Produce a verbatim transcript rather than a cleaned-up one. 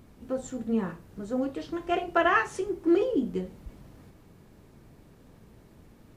para sonhar. Mas há outras que não querem parar sem comida.